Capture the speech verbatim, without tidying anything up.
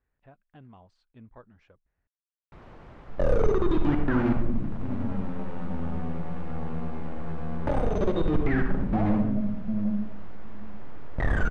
Cat and mouse in partnership.